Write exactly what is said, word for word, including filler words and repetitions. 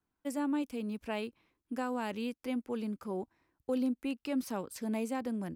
नैरोजा मायथाइनिफ्राय गावारि ट्रेम्प'लिनखौ अलिम्पिक गेम्सआव सोनाय जादोंमोन।